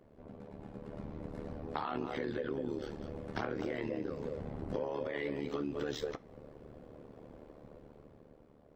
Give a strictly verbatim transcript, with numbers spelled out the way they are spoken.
Ángel de luz, ardiendo, oh ven y con tu espada.